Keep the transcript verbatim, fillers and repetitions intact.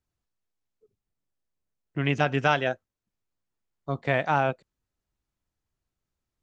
L'Unità d'Italia? Ok, ah, ok.